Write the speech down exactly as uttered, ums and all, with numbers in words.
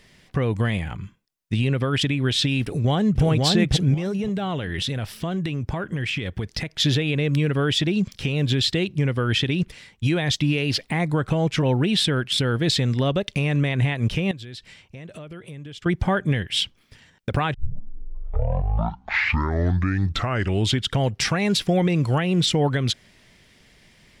program. The university received one point six million dollars in a funding partnership with Texas A and M University, Kansas State University, U S D A's Agricultural Research Service in Lubbock and Manhattan, Kansas, and other industry partners. The project sounding titles, it's called Transforming Grain Sorghum's